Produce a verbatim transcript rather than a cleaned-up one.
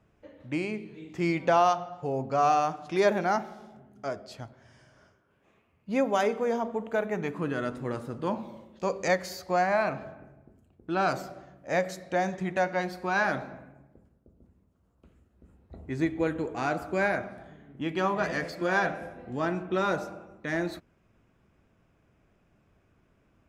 D theta होगा। Clear है ना? अच्छा, ये y को यहाँ पुट करके देखो जरा थोड़ा सा, तो तो x square plus x tan theta का square is equal to are square. ये क्या होगा? X square one plus ten